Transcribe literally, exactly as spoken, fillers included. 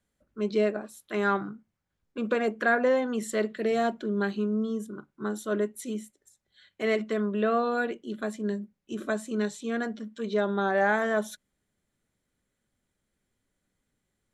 Me llegas, te amo. Lo impenetrable de mi ser crea tu imagen misma, mas solo existes. En el temblor y, fascina y fascinación ante tu llamarada